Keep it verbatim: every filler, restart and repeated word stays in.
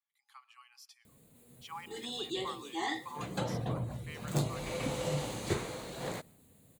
You can come join us too. Join Weekly Parlay. Follow us on your favorite podcast.